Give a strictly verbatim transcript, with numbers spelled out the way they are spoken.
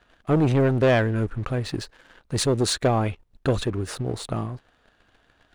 Only here and there in open places they saw the sky dotted with small stars.